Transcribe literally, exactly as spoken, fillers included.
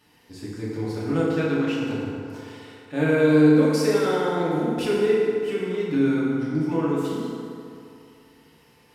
C'est exactement ça, l'Olympia de Washington. Euh, donc c'est un groupe pionnier, pionnier de, du mouvement Lo-Fi.